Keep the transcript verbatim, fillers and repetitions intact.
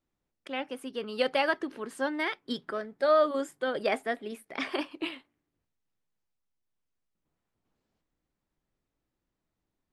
Claro que sí, Jenny. Yo te hago tu persona y con todo gusto ya estás lista.